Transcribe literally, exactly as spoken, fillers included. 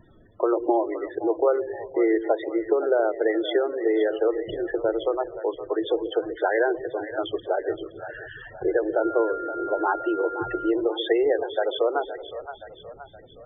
con los móviles, lo cual eh, facilitó la aprehensión de alrededor de quince personas por, por esos hechos de flagrancia, son están sustraídos. Era un tanto llamativo, refiriéndose a las personas